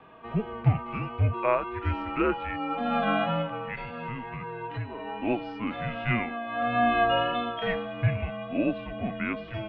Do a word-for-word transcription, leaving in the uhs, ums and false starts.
А теперь связи. Nossa região, que fino nosso comércio.